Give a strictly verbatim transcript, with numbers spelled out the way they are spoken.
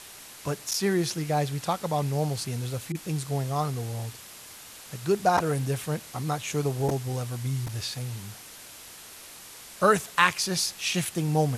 But seriously, guys, we talk about normalcy, and there's a few things going on in the world. Like good, bad, or indifferent, I'm not sure the world will ever be the same. Earth axis shifting moment.